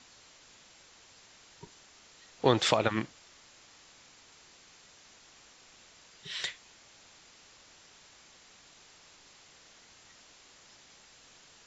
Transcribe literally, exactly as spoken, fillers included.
Und vor allem,